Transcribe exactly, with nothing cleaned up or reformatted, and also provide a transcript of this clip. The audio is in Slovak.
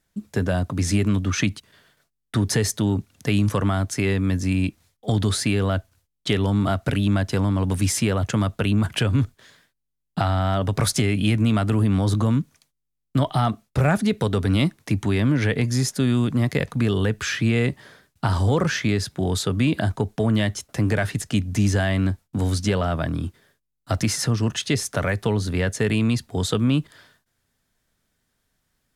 teda akoby zjednodušiť tú cestu tej informácie medzi odosielateľom a príjimateľom alebo vysielačom a príjimačom alebo proste jedným a druhým mozgom. No a pravdepodobne tipujem, že existujú nejaké akoby lepšie a horšie spôsoby, ako poňať ten grafický dizajn vo vzdelávaní. A ty si sa už určite stretol s viacerými spôsobmi.